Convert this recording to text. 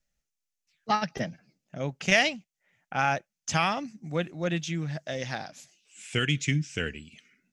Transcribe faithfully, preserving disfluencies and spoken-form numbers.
Locked-in. Okay. Uh, Tom, what, what did you ha- have? thirty-two thirty.